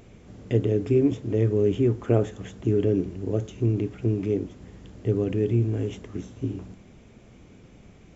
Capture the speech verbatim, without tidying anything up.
At the games there were huge crowds of students watching different games. That was really nice to see.